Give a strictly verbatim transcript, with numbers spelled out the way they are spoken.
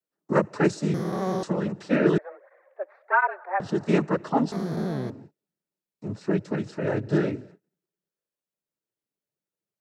repressive for imperialism that started perhaps with the Emperor Constantine in three twenty-three A D.